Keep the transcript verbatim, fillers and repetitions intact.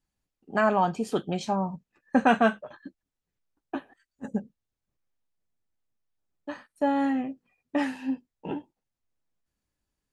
หน้าร้อนที่สุดไม่ชอบ ใช่